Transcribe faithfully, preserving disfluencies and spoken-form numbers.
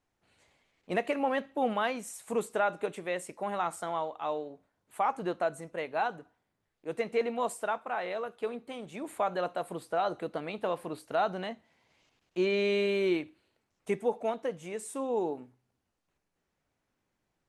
E naquele momento, por mais frustrado que eu tivesse com relação ao, ao fato de eu estar desempregado, eu tentei lhe mostrar para ela que eu entendi o fato dela estar frustrada, que eu também estava frustrado, né? E que por conta disso